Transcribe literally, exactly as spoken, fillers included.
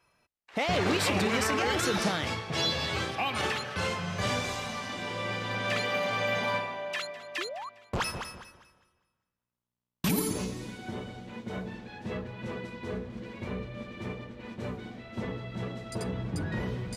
Hey, we should do this again sometime.